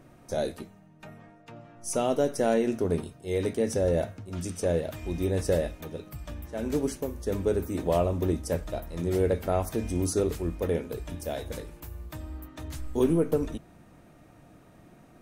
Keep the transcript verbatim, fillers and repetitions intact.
ചായയ്ക്കും. സാദാ ചായയിൽ തുടങ്ങി ഏലക്ക ചായ, ഇഞ്ചിച്ചായ, പുതിന ചായ മുതൽ ശംഖുപുഷ്പം, ചെമ്പരത്തി, വാളംപുളി, ചക്ക എന്നിവയുടെ ക്രാഫ്റ്റ് ജ്യൂസുകൾ ഉൾപ്പെടെയുണ്ട് ഈ ചായക്കടയിൽ. ഒരു വട്ടം